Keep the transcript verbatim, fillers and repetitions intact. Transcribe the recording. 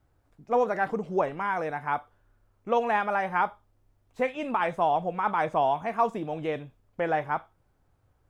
ระบบจัดการคุณห่วยมากเลยนะครับโรงแรมอะไรครับเช็คอินบ่ายสองผมมาบ่ายสองให้เข้าสี่โมงเย็นเป็นไรครับ